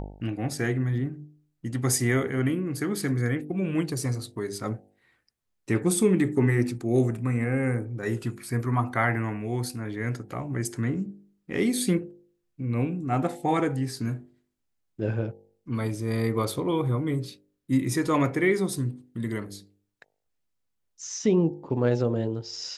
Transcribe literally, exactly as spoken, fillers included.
Não consegue, imagina. E tipo assim, eu, eu nem, não sei você, mas eu nem como muito assim essas coisas, sabe? Tenho o costume de comer, tipo, ovo de manhã, daí, tipo, sempre uma carne no almoço, na janta e tal, mas também é isso, sim. Não, nada fora disso, né? Aham. Mas é igual você falou, realmente. E, e você toma três ou cinco miligramas? Cinco, mais ou menos.